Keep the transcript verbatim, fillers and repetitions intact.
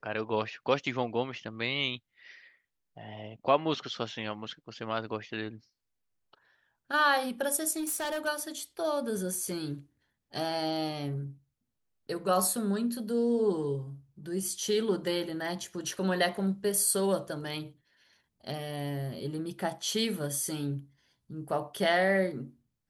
Cara, eu gosto. Gosto de João Gomes também. É, qual música, sua assim, a música que você mais gosta dele? Ah, e pra ser sincera, eu gosto de todas, assim. É, eu gosto muito do, do estilo dele, né? Tipo, de como ele é como pessoa também. É, ele me cativa, assim, em qualquer.